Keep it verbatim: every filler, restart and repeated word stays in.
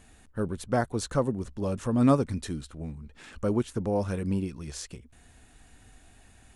Herbert's back was covered with blood from another contused wound, by which the ball had immediately escaped.